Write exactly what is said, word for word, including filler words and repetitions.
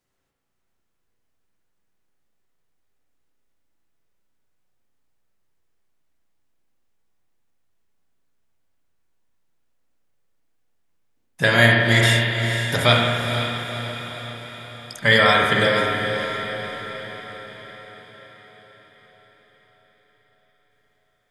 تمام ماشي. اتفقنا. ايوه عارف اللعبة دي.